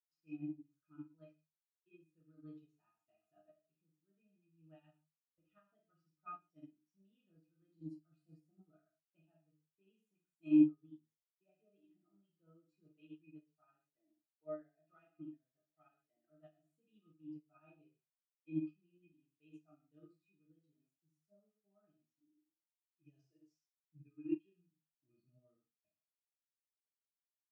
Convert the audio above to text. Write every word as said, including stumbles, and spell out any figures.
understand conflict is the religious aspects of it. Because living in the U S, the Catholic versus Protestant, to me, those religions are so similar. They have the basic same beliefs. The idea that you can only go to a bakery that's Protestant, or a dry cleaner that's Protestant, or that a city would be divided in communities based on those two religions is so foreign to me. Yes, it's the religion was more